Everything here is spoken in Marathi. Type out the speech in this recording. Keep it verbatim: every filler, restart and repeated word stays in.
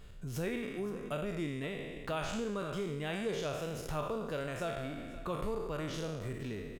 झैन उल अबिदिनने काश्मीरमध्ये न्याय्य शासन स्थापन करण्यासाठी कठोर परिश्रम घेतले.